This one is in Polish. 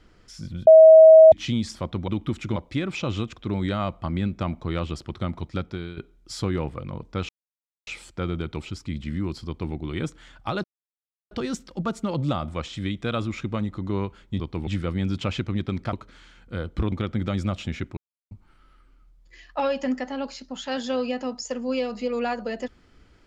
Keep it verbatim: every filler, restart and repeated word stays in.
dzieciństwa, to produktów, czego pierwsza rzecz, którą ja pamiętam, kojarzę, spotkałem kotlety sojowe. No też wtedy to wszystkich dziwiło, co to, to w ogóle jest, ale to jest obecne od lat właściwie i teraz już chyba nikogo nie to, to dziwia. W międzyczasie pewnie ten katalog konkretnych dań znacznie się poszerzył. Oj, ten katalog się poszerzył, ja to obserwuję od wielu lat, bo ja też